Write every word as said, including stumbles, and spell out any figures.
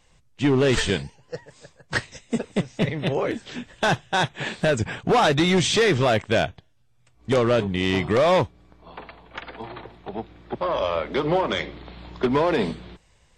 Julation. It's the same voice. That's, why do you shave like that? You're a Negro. Ah, good morning. Good morning.